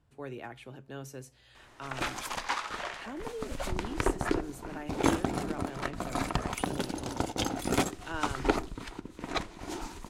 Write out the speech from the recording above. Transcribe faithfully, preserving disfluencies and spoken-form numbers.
for the actual hypnosis. Um, how many belief systems that I have learned throughout my life that I actually um,